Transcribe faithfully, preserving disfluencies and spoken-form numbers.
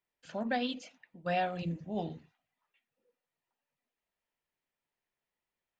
Forbade wearing wool.